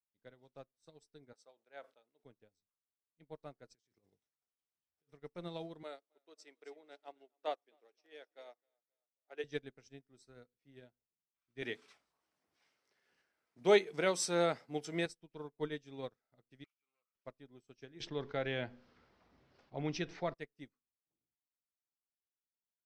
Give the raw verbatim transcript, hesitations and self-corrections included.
și care votat sau stânga sau dreapta, nu contează. Important că ați ieșit la vot. Pentru că până la urmă, cu toții împreună am luptat pentru aceea ca alegerile președintelui să fie directe. Doi, vreau să mulțumesc tuturor colegilor activiștilor Partidului Socialiștilor care au muncit foarte activ